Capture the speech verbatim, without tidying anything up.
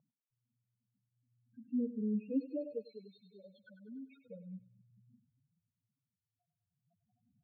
Какие происшествия случились в городе Коломне в школе?